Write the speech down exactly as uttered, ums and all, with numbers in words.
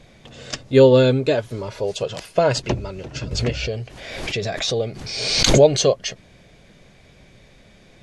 You'll um, get from my full touch off five-speed manual transmission, which is excellent. One touch.